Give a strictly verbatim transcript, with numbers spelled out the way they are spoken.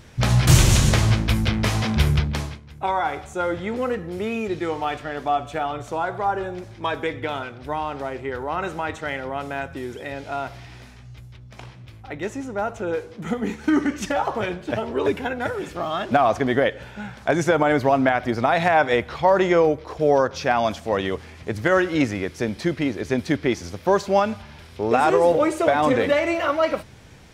All right, so you wanted me to do a My Trainer Bob challenge, so I brought in my big gun, Ron, right here. Ron is my trainer, Ron Matthews, and uh, I guess he's about to put me through a challenge. I'm really kind of nervous, Ron. No, it's gonna be great. As you said, my name is Ron Matthews, and I have a cardio core challenge for you. It's very easy. It's in two pieces. It's in two pieces. The first one, lateral bounding. Is his voice so intimidating? I'm like a